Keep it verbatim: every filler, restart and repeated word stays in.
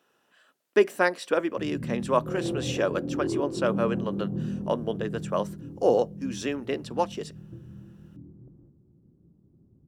Big thanks to everybody who came to our Christmas show at twenty-one Soho in London on Monday the twelfth, or who zoomed in to watch it.